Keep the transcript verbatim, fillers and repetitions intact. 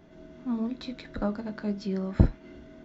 мультики про крокодилов